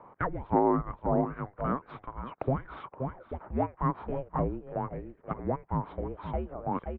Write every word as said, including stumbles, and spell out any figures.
It was I that brought him thence to this place, with one vessel of gold money, and one vessel of silver money.